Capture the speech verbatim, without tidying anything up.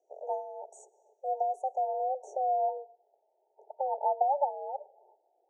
that you basically need to um, obey God